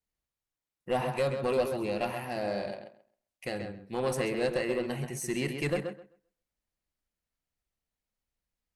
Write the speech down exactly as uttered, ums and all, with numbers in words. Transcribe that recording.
راح جاب ماريو اخويا، راح آه، كان ماما سايباه تقريبا ناحيه السرير كده.